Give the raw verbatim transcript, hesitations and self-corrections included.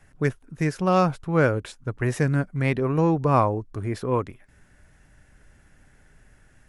With these last words, the prisoner made a low bow to his audience.